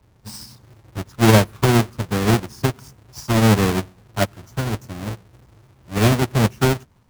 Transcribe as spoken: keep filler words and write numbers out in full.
which we have heard today, the sixth Sunday after Trinity, the Anglican Church